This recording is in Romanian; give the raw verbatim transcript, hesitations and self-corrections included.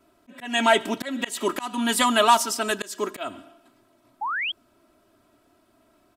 că ne mai putem descurca, Dumnezeu ne lasă să ne descurcăm.